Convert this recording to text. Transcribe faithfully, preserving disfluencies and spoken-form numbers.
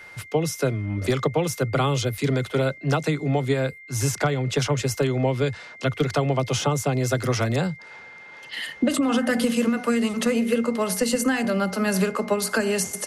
w Polsce, w Wielkopolsce branże, firmy, które na tej umowie zyskają, cieszą się z tej umowy, dla których ta umowa to szansa, a nie zagrożenie? Być może takie firmy pojedyncze i w Wielkopolsce się znajdą, natomiast Wielkopolska jest